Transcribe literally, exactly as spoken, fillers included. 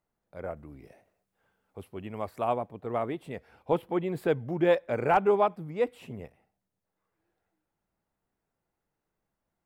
raduje. Hospodinova sláva potrvá věčně. Hospodin se bude radovat věčně.